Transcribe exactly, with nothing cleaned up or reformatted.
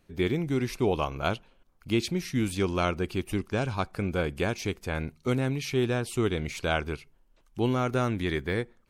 Derin görüşlü olanlar, geçmiş yüzyıllardaki Türkler hakkında gerçekten önemli şeyler söylemişlerdir. Bunlardan biri de